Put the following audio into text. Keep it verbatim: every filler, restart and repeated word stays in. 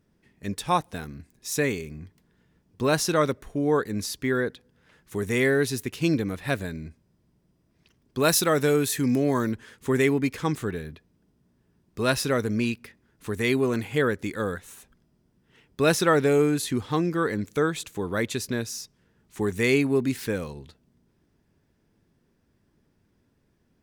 and taught them, saying, Blessed are the poor in spirit, for theirs is the kingdom of heaven. Blessed are those who mourn, for they will be comforted. Blessed are the meek, for they will inherit the earth. Blessed are those who hunger and thirst for righteousness, for they will be filled.